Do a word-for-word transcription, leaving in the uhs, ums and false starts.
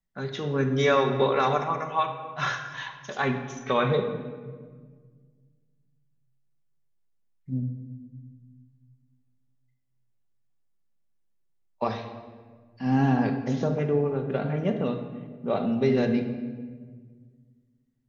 Nói chung là nhiều bộ nào hot hot hot hot chắc anh có hết. Ừ. Ôi, à, Cánh Sông Pha Đô là cái đoạn hay nhất rồi. Đoạn bây giờ đi